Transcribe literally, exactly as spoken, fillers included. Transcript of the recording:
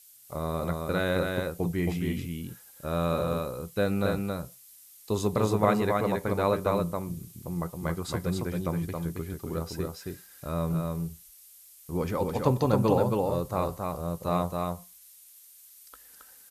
na které to poběží. Ten, ten to zobrazování, reklama a tak dále, dále tam, tam Microsoft není, takže tam bych řekl, že to bude asi, asi um, nebo že o, o tom to nebylo, nebylo ta, ta, ta, ta